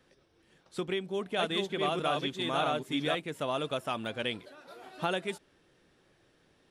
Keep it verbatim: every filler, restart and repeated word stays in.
Supreme court के आदेश के बाद राजीव कुमार आज सीबीआई के सवालों का सामना करेंगे। हालांकि